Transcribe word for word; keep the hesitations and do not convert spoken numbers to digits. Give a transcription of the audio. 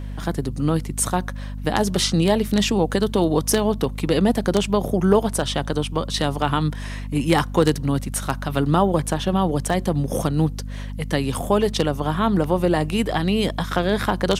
לקחת את בנו את יצחק, ואז בשנייה לפני שהוא עוקד אותו, הוא עוצר אותו, כי באמת הקדוש ברוך הוא לא רצה שהקדוש ברוך, שאברהם יעקוד את בנו את יצחק, אבל מה הוא רצה שמה? הוא רצה את המוכנות, את היכולת של אברהם לבוא ולהגיד, אני אחריך, הקדוש